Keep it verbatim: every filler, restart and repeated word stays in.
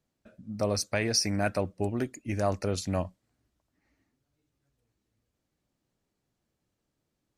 de l'espai assignat al públic i d'altres no.